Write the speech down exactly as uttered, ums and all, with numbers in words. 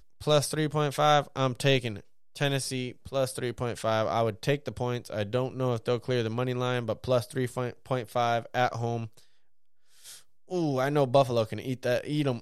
plus three point five, I'm taking it. Tennessee plus three point five. I would take the points. I don't know if they'll clear the money line, but plus three point five at home. Ooh, I know Buffalo can eat that. Eat them.